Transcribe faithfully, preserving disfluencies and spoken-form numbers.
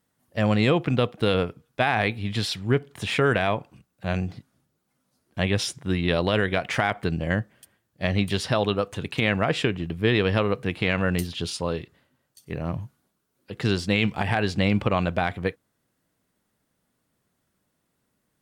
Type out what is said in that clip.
And when he opened up the bag, he just ripped the shirt out, and I guess the uh, letter got trapped in there, and he just held it up to the camera. I showed you the video. He held it up to the camera, and he's just like, you know, because his name, I had his name put on the back of it.